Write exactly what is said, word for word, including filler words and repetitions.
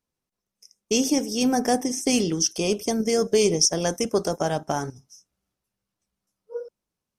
Είχε βγει με κάτι φίλους και ήπιαν δυο μπύρες, αλλά τίποτα παραπάνω